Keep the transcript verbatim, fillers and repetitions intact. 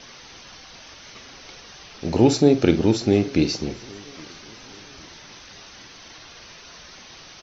Грустные-прегрустные песни.